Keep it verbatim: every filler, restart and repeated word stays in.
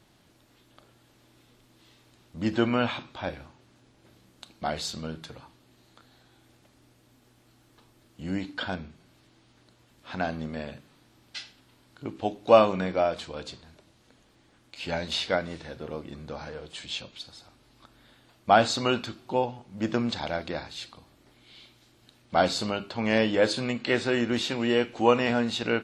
믿음을 합하여 말씀을 들어 유익한 하나님의 그 복과 은혜가 주어지는 귀한 시간이 되도록 인도하여 주시옵소서. 말씀을 듣고 믿음 자라게 하시고 말씀을 통해 예수님께서 이루신 우리의 구원의 현실을